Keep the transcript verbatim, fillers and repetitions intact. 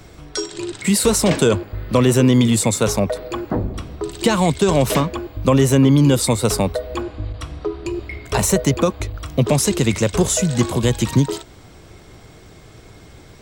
Puis soixante heures dans les années mille huit cent soixante. quarante heures enfin dans les années mille neuf cent soixante. À cette époque, on pensait qu'avec la poursuite des progrès techniques,